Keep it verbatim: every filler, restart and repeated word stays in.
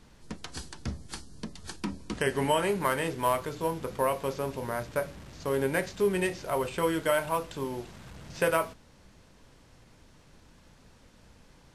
Okay, good morning. My name is Marcus Wong, the product person from Aztec. So in the next two minutes, I will show you guys how to set up